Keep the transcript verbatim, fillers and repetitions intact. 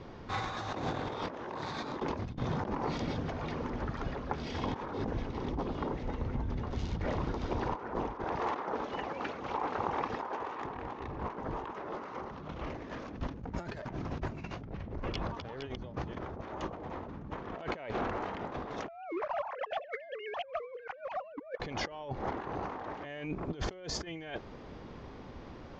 Everything's on here. Okay. Control. And the first thing that